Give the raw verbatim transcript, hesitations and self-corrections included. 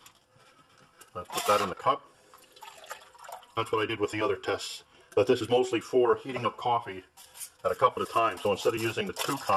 I put that in the cup. That's what I did with the other tests. But this is mostly for heating up coffee at a cup at a time. So instead of using the two cups,